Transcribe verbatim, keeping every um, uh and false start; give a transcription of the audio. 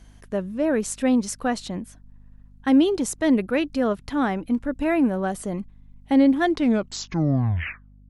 the very strangest questions. I mean to spend a great deal of time in preparing the lesson and in hunting up stories